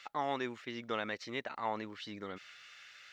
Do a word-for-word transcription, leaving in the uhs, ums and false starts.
un rendez-vous physique dans la matinée, t'as un rendez-vous physique dans la